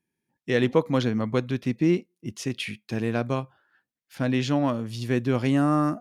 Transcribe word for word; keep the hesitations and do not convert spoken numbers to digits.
Et à l'époque, moi, j'avais ma boîte de T P et tu sais, tu tu allais là-bas, enfin, les gens, heu, vivaient de rien,